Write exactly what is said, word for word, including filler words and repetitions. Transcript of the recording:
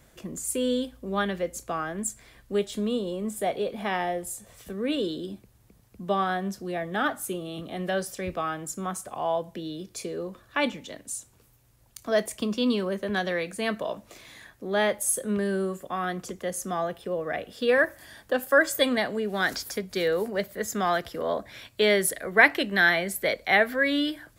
You can see one of its bonds, which means that it has three bonds we are not seeing, and those three bonds must all be two hydrogens. Let's continue with another example. Let's move on to this molecule right here. The first thing that we want to do with this molecule is recognize that every